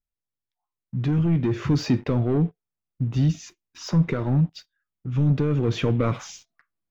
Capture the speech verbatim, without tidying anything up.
deux rue des Fossés Tanrot, dix, cent quarante, Vendeuvre-sur-Barse